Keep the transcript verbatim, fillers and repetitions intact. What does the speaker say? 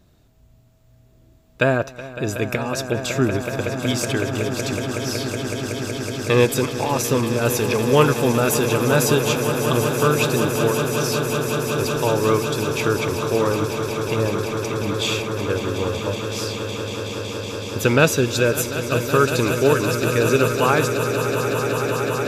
That is the gospel truth that Easter gives to us. And it's an awesome message, a wonderful message, a message of first importance, as Paul wrote to the church in Corinth and to each and every one of us. It's a message that's of first importance because it applies to us.